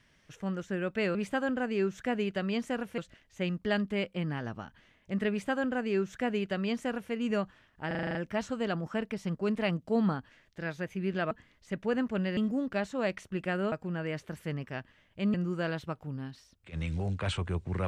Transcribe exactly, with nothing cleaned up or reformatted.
Los fondos europeos. Entrevistado en Radio Euskadi también se refiere se implante en Álava. Entrevistado en Radio Euskadi también se ha referido al caso de la mujer que se encuentra en coma tras recibir la vacuna. Se pueden poner en ningún caso, ha explicado, la vacuna de AstraZeneca. En duda las vacunas. Que en ningún caso que ocurra